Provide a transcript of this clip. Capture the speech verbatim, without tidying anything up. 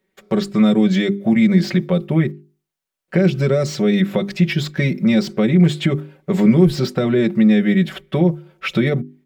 в простонародье куриной слепотой, каждый раз своей фактической неоспоримостью вновь заставляет меня верить в то, что я